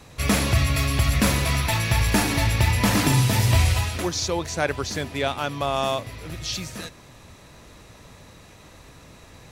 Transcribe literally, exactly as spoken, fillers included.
We're so excited for Cynthia. I'm, uh, she's...